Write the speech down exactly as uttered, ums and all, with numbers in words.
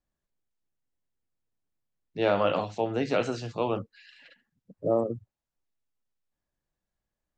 Ja, mein, auch, warum denkt ihr alles, dass ich eine Frau bin? Äh,